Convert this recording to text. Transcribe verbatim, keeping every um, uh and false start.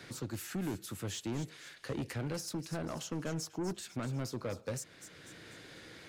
unsere Gefühle zu verstehen. K I kann das zum Teil auch schon ganz gut, manchmal sogar besser.